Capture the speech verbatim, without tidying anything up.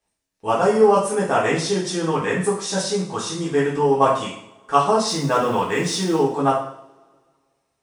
話題を集めた練習中の連続写真。腰にベルトを巻き、下半身などの練習を行った。